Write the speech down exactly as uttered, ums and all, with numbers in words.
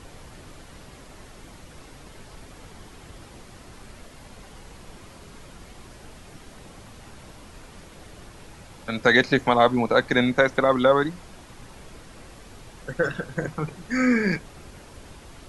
انت جيت لي في ملعبي، متأكد ان انت عايز تلعب اللعبة دي؟